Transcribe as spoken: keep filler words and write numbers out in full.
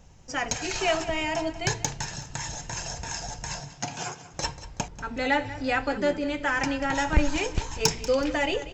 सारखी शेव तयार होते। आपल्याला या पद्धतीने तार निघाला पाहिजे, एक दोन तारी